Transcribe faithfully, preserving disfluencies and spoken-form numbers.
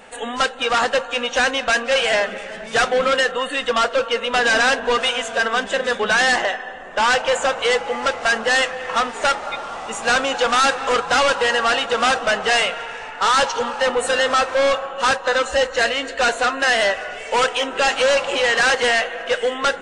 उम्मत की वहदत की निशानी बन गई है जब उन्होंने दूसरी जमातों के जिम्मेदारान को भी इस कन्वेंशन में बुलाया है ताकि सब एक उम्मत बन जाए, हम सब इस्लामी जमात और दावत देने वाली जमात बन जाए। आज उम्मत मुसलिमा को हर तरफ से चैलेंज का सामना है और इनका एक ही इलाज है कि उम्मत